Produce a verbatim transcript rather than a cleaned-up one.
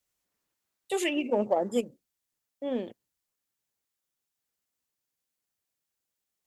就是一种环境。嗯。